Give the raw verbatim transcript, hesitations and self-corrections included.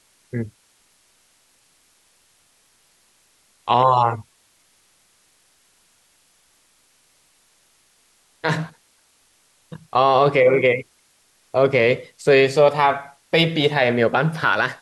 嗯，哦，哦，OK OK OK，所以说他被逼他也没有办法啦。